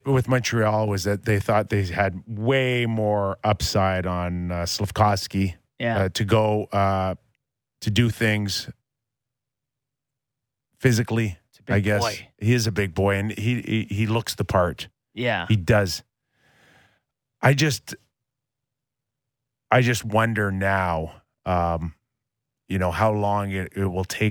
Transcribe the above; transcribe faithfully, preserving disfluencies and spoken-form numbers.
with Montreal was that they thought they had way more upside on uh, Slafkovsky yeah. uh, to go uh, to do things physically. I guess boy. He is a big boy, and he, he he looks the part. Yeah, he does. I just, I just wonder now, um, you know, how long it, it will take